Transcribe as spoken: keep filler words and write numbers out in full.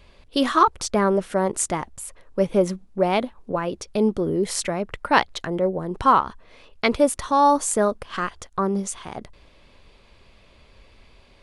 He hopped down the front steps with his red, white, and blue striped crutch under one paw and his tall silk hat on his head.